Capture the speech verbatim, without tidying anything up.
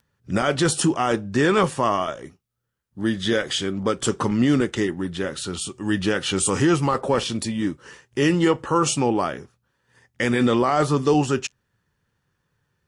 not just to identify rejection, but to communicate rejection. rejection. So here's my question to you. In your personal life and in the lives of those that you